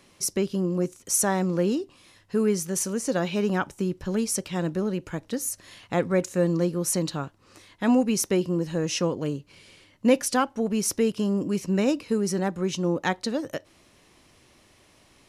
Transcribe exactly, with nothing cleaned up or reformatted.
Speaking with Sam Lee, who is the solicitor heading up the police accountability practice at Redfern Legal Centre. And we'll be speaking with her shortly. Next up, we'll be speaking with Meg, who is an Aboriginal activist.